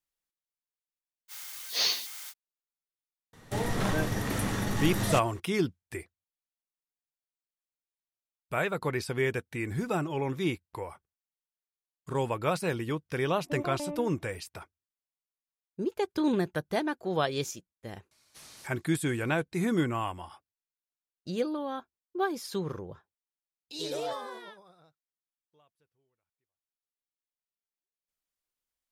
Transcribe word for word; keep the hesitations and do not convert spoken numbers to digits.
Pipsa on kiltti. Päiväkodissa vietettiin hyvän olon viikkoa. Rouva Gaselli jutteli lasten kanssa tunteista. Mitä tunnetta tämä kuva esittää? Hän kysyi ja näytti hymynaamaa. Iloa vai surua? Iloa!